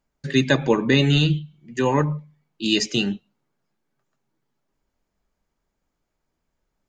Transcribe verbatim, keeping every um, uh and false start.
Escrita por Benny, Björk y Sting.